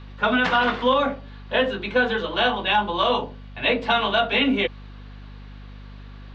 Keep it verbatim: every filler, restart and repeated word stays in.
Coming up on the floor, that's because there's a level down below, and they tunneled up in here.